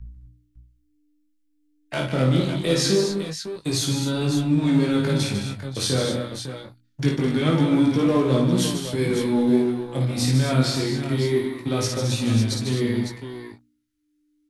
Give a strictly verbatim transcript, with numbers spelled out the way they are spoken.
Ah, para mí eso es una muy buena canción. O sea, de pronto en algún momento lo hablamos, pero a mí se me hace que las canciones que